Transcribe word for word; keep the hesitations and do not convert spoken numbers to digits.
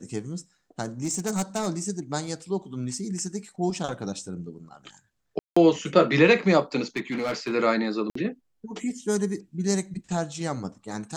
hepimiz. Yani liseden, hatta lisede ben yatılı okudum liseyi. Lisedeki koğuş arkadaşlarım da bunlar yani. O süper. Bilerek mi yaptınız peki üniversiteleri aynı yazalım diye? Yok, hiç öyle bir bilerek bir tercih yapmadık. Yani